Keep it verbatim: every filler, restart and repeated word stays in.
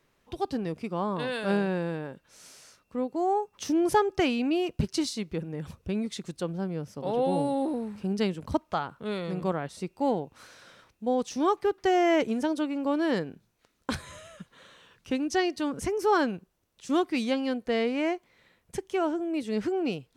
똑같았네요 키가. 네. 네. 그리고 중삼 때 이미 백칠십이었네요. 백육십구 점 삼이었어가지고 굉장히 좀 컸다는 네. 걸 알 수 있고 뭐 중학교 때 인상적인 거는 굉장히 좀 생소한 중학교 이 학년 때의 특기와 흥미 중에 흥미.